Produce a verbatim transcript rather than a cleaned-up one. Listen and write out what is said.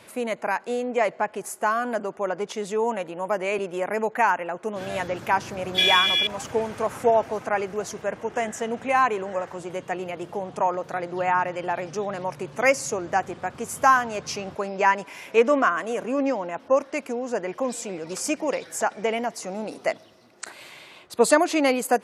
Fine tra India e Pakistan dopo la decisione di Nuova Delhi di revocare l'autonomia del Kashmir indiano. Primo scontro a fuoco tra le due superpotenze nucleari lungo la cosiddetta linea di controllo tra le due aree della regione. Morti tre soldati pakistani e cinque indiani. E domani riunione a porte chiuse del Consiglio di sicurezza delle Nazioni Unite. Spostiamoci negli Stati